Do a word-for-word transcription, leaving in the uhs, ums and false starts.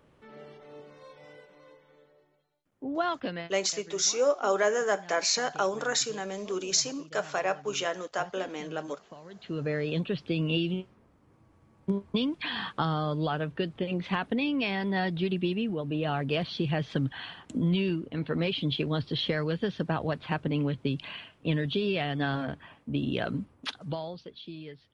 La institució haurà d'adaptar-se a un racionament duríssim que farà pujar notablement la mortalitat. A lot of good things happening, and uh, Judy Beebe will be our guest. She has some new information she wants to share with us about what's happening with the energy and uh, the um, balls that she is